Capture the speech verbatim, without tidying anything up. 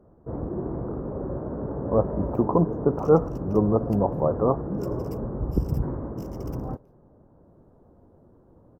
Was die Zukunft betrifft, wir müssen noch weiter.